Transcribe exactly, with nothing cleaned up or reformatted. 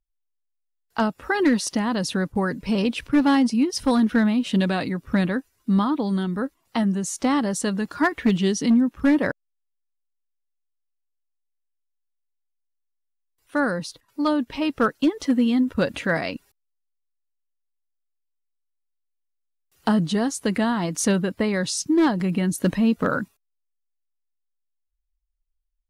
A printer status report page provides useful information about your printer, model number, and the status of the cartridges in your printer. First, load paper into the input tray. Adjust the guides so that they are snug against the paper.